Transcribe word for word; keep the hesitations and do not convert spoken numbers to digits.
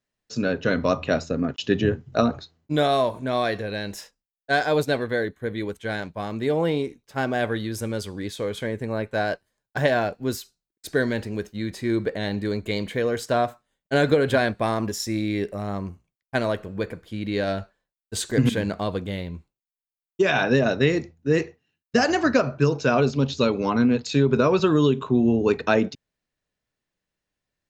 listen to Giant Bobcast that much, did you, Alex? No, no, I didn't. I, I was never very privy with Giant Bomb. The only time I ever used them as a resource or anything like that, I uh, was experimenting with YouTube and doing game trailer stuff. And I'd go to Giant Bomb to see um, kind of like the Wikipedia description of a game. Yeah, yeah, they they that never got built out as much as I wanted it to, but that was a really cool like idea.